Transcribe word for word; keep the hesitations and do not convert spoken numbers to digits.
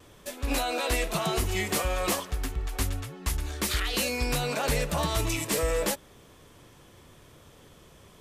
Nangali punky girl. Hi, nangali punky girl.